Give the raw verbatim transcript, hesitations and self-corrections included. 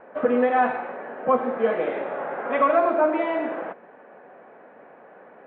Primeras posiciones. Recordamos también